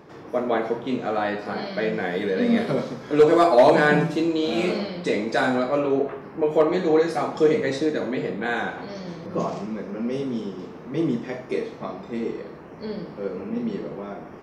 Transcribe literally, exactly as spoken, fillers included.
วันๆเขากินอะไรถ่ายไปไหนหรืออะไรเงี้ยรู้แค่ว่าอ๋องานชิ้นนี้เจ๋งจังแล้วก็รู้บางคนไม่รู้เลยซ้ำเคยเห็นแค่ชื่อแต่ไม่เห็นหน้าก่อนเหมือนมันไม่มีไม่มีแพ็กเกจความเท่เออมันไม่มีแบบว่า